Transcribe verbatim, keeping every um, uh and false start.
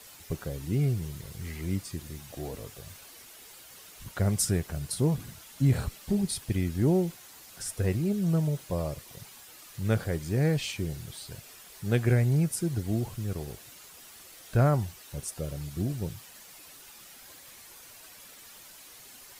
поколениями жителей города. В конце концов, их путь привел к старинному парку, находящемуся на границе двух миров. Там, под старым дубом,